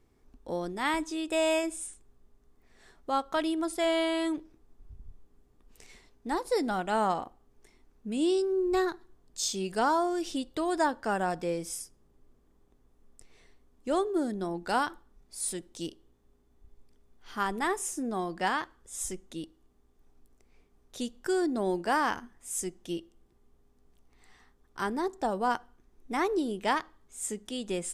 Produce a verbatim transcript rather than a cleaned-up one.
同じです。わかりません。なぜなら、みんな違う人だからです。読むのが好き。話すのが好き。聞くのが好き。あなたは何が好きです